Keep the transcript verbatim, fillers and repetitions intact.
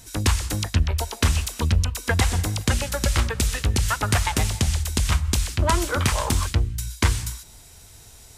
Wonderful.